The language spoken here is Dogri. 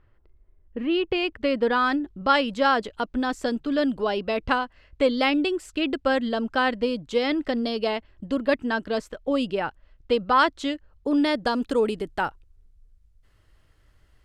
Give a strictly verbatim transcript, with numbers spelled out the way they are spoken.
रीटेक दे दुरान, ब्हाई ज्हाज अपना संतुलन गोआई बैठा ते लैंडिंग स्किड पर लमका'रदे जयन कन्नै गै दुर्घटनाग्रस्त होई गेआ ते बाद इच उन्नै दम त्रोड़ी दित्ता।